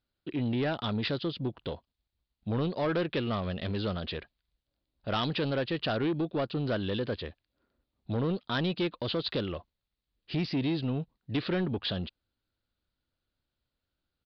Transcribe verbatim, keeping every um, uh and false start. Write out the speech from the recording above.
India आमिषाचोच book तो म्हणून order केल्लो हांवें एमेझॉनाचेर. रामचंद्राचे चारूय बूक वाचून जाल्लेले ताचे, म्हणून आनीक एक असोच केल्लो. ही सिरीज न्हू डिफरंट बुक्सांची.